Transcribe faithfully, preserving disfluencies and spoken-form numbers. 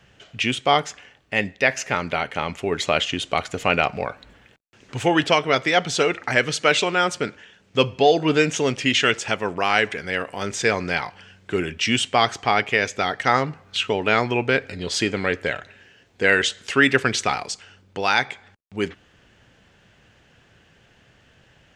Juicebox, and Dexcom.com forward slash Juicebox to find out more. Before we talk about the episode, I have a special announcement. The Bold with Insulin t-shirts have arrived and they are on sale now. Go to juicebox podcast dot com, scroll down a little bit, and you'll see them right there. There's three different styles. Black with